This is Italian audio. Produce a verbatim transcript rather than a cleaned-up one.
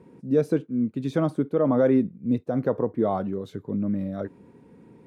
di esser che ci sia una struttura magari mette anche a proprio agio, secondo me.